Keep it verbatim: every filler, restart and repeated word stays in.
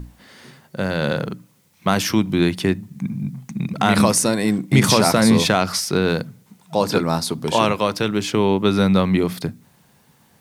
مشهود بوده که میخواستن این میخواستن این شخص قاتل محسوب بشه. آره قاتل بشه و به زندان بیفته.